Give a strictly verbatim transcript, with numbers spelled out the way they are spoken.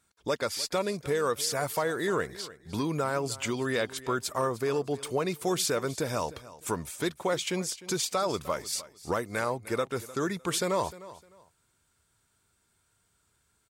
Like a stunning pair of sapphire earrings, Blue Nile's jewelry experts are available twenty-four seven to help. From fit questions to style advice. Right now, get up to thirty percent off.